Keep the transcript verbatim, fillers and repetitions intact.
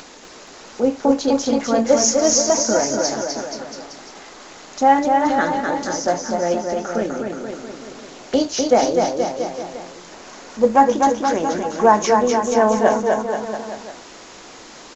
We put it into a viscous separator, turning the handle to separate the cream. Each day, the bucket of cream gradually filled up.